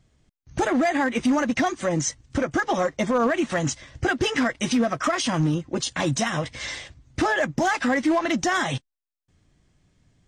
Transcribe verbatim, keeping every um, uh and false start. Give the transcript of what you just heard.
Put a red heart if you want to become friends. Put a purple heart if we're already friends. Put a pink heart if you have a crush on me, which I doubt. Put a black heart if you want me to die.